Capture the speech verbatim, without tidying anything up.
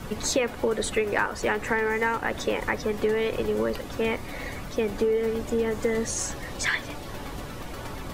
You can't pull the string out. See, I'm trying right now. I can't. I can't do it anyways. I can't. Can't do anything like this.